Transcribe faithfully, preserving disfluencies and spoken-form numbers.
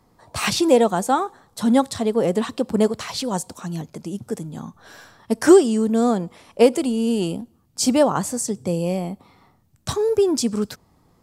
다시 내려가서 저녁 차리고 애들 학교 보내고 다시 와서 또 강의할 때도 있거든요. 그 이유는 애들이 집에 왔었을 때에 텅 빈 집으로